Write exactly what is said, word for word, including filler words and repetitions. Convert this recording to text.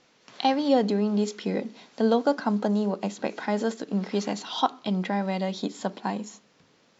Every year during this period the local company will expect prices to increase as hot and dry weather hits supplies